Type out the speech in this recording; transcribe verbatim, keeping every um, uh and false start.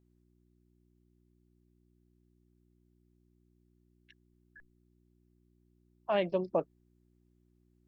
हाँ एकदम पक